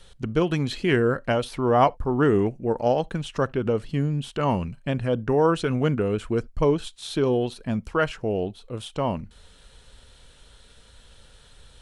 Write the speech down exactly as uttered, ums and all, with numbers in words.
The buildings here, as throughout Peru, were all constructed of hewn stone, and had doors and windows with posts, sills, and thresholds of stone.